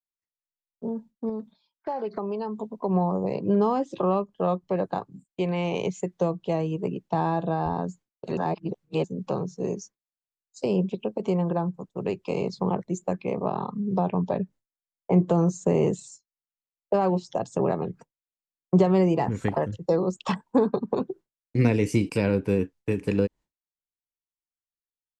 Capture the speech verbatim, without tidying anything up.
Ujú. Claro, y combina un poco como de, no es rock, rock, pero ca- tiene ese toque ahí de guitarras, el aire, entonces, sí, yo creo que tiene un gran futuro y que es un artista que va, va a romper. Entonces, te va a gustar seguramente. Ya me dirás, a ver Perfecto. si te gusta. Dale, sí, claro, te, te, te lo